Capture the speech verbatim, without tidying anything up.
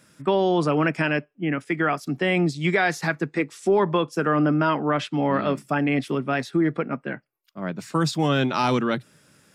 goals. I want to kind of, you know, figure out some things. You guys have to pick four books that are on the Mount Rushmore mm. of financial advice. Who are you putting up there? All right. The first one I would recommend